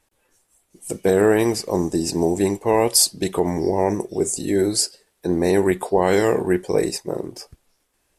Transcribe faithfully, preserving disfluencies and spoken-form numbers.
The bearings on these moving parts become worn with use and may require replacement.